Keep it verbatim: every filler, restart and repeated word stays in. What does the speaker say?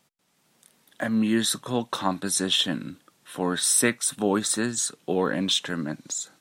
A musical composition for six voices or instruments.